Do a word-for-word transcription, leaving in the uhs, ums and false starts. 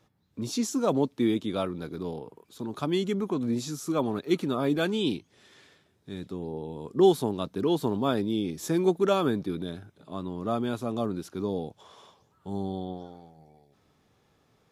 西巣鴨っていう駅があるんだけど、その上池袋と西巣鴨の駅の間に、えーと、ローソンがあって、ローソンの前に戦国ラーメンっていうね、あのラーメン屋さんがあるんですけど、